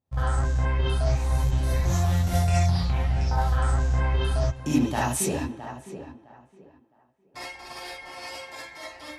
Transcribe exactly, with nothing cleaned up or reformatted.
Imitacja.